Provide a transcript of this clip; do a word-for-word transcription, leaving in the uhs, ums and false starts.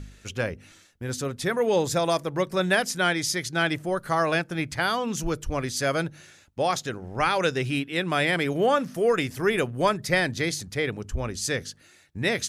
Thursday. Minnesota Timberwolves held off the Brooklyn Nets ninety-six ninety-four. Karl Anthony Towns with twenty-seven. Boston routed the Heat in Miami one forty-three to one ten. Jason Tatum with twenty-six. Knicks